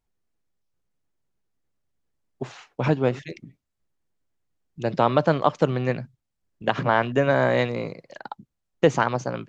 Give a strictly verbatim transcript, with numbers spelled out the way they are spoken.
اوف، واحد وعشرين. ده انتوا عامة اكتر مننا. ده احنا عندنا يعني تسعة مثلا